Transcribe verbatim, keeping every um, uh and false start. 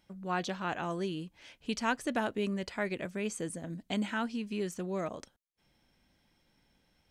Wajahat Ali, he talks about being the target of racism and how he views the world.